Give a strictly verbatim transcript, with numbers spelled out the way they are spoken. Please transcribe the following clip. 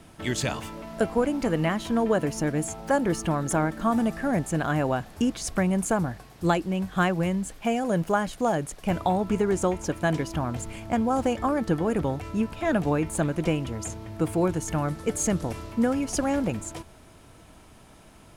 yourself. According to the National Weather Service, thunderstorms are a common occurrence in Iowa each spring and summer. Lightning, high winds, hail, and flash floods can all be the results of thunderstorms, and while they aren't avoidable, you can avoid some of the dangers. Before the storm, it's simple. Know your surroundings.